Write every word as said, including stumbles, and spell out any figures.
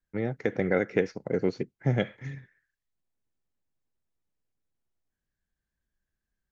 Mira, que tenga de queso, eso sí.